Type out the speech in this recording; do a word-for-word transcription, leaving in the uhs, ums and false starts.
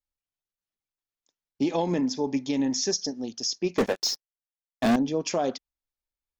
The omens will begin insistently to speak of it, and you'll try to